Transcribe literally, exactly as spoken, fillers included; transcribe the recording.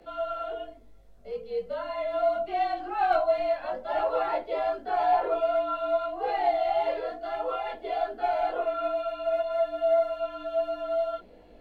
И кидаю петровые, оставайте здоровы, оставайте здоровы.